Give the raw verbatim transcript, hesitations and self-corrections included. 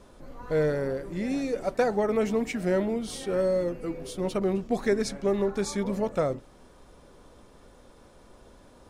É, e até agora nós não tivemos, é, não sabemos o porquê desse plano não ter sido votado.